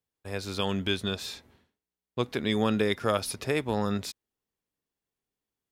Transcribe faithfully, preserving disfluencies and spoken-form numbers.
has his own business, looked at me one day across the table and